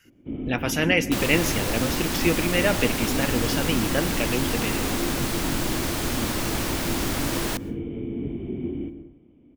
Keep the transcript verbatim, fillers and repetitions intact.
La façana es diferencia de la construcció primera perquè està arrebossada imitant carreus de pedra.